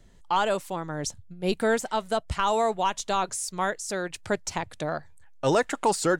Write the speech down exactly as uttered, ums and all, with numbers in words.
Autoformers, makers of the Power Watchdog Smart Surge Protector. Electrical surge